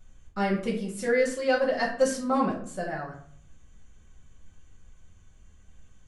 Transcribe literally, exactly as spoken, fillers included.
I am thinking seriously of it at this moment, said Alan.